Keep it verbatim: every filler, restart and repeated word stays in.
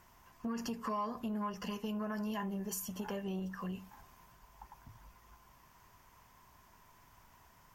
Molti call, inoltre, vengono ogni anno investiti dai veicoli.